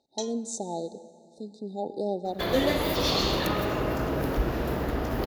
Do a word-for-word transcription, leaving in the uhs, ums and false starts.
Helen sighed, thinking how ill that had been.